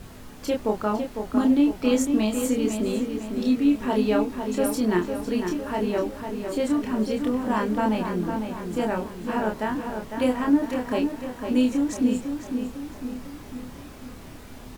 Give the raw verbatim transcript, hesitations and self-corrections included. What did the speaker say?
चेपकआव मोननै test match सिरिजनि गिबि फारियाव सचिनआ ब्रैथि फारियाव सेजौ थामजिद' रान बानायदोंमोन, जेराव भारतआ देरहानो थाखाय नैजौ स्निजि